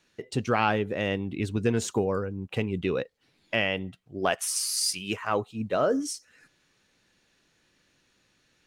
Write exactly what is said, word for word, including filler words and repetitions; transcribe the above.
to drive and is within a score, and can you do it? And let's see how he does.